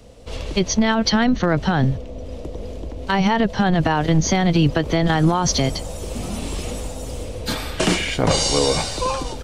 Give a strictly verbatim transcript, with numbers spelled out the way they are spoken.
It's now time for a pun. I had a pun about insanity, but then I lost it. Shut up, Willa.